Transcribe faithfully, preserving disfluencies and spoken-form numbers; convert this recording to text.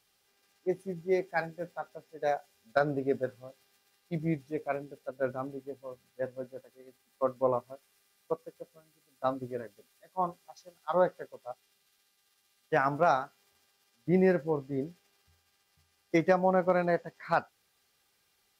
এসির যে কারেন্টের তারটা সেটা ডান দিকে বের হয়, টিভির যে কারেন্টের তারটা ডান দিকে বের হয়, যেটাকে এসি কর্ড বলা হয়। প্রত্যেকটা পয়েন্ট কিন্তু ডান দিকে রাখবেন। এখন আসেন আরো একটা কথা, যে আমরা দিনের পর দিন এটা মনে করেন একটা খাট,